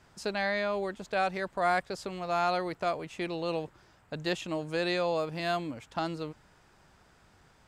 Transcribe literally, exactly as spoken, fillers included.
scenario. We're just out here practicing with Eiler. We thought we'd shoot a little additional video of him. There's tons of